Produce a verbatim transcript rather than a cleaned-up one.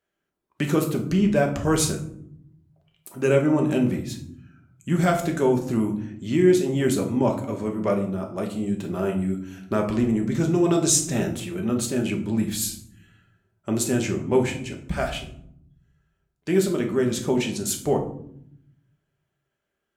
Because to be that person that everyone envies, you have to go through years and years of muck of everybody not liking you, denying you, not believing you, because no one understands you and understands your beliefs, understands your emotions, your passion. Think of some of the greatest coaches in sport.